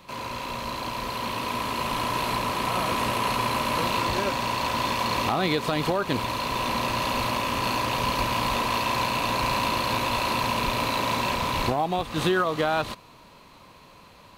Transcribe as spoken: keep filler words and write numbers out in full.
I think this thing's working. We're almost to zero, guys.